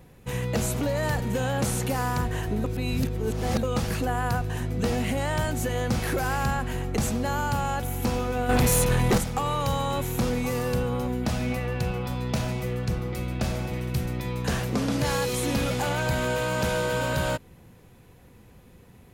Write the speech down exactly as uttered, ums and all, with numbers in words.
and split the sky. Look people, they will clap their hands and cry. It's not for us, it's all for you.